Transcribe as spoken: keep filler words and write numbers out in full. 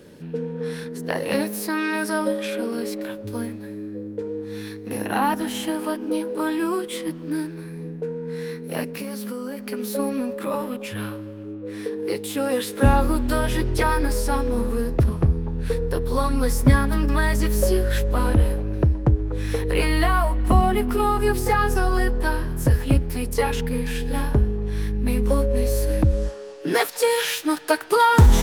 Здається, не залишилось краплини, ні радощі в одні болючі днини, які з великим сумом проводжав. Відчуєш спрагу до життя несамовиту, теплом весняним дмезі всіх шпарів. Рілля у полі кров'ю вся залита, це хліб твій тяжкий шлях, мій блудний син. Невтішно так плач,